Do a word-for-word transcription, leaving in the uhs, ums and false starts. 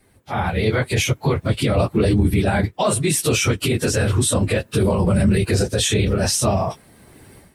pár évek, és akkor majd kialakul egy új világ. Az biztos, hogy kétezer-huszonkettő valóban emlékezetes év lesz a